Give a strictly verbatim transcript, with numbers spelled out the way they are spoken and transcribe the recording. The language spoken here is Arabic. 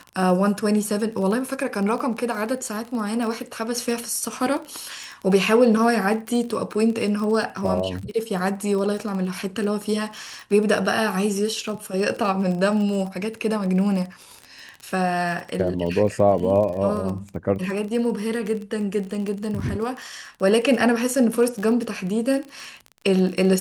آه مية وسبعة وعشرين، والله ما فاكرة، كان رقم كده عدد ساعات معينة واحد اتحبس فيها في الصحراء، وبيحاول ان هو يعدي تو بوينت ان هو هو مش اه عارف يعدي ولا يطلع من الحتة اللي هو فيها. بيبدأ بقى عايز يشرب فيقطع من دمه وحاجات كده مجنونة. كان موضوع فالحاجات صعب. اه دي اه اه اه افتكرته. الحاجات دي مبهرة جدا جدا جدا وحلوة. ولكن انا بحس ان فورست جامب تحديدا ال-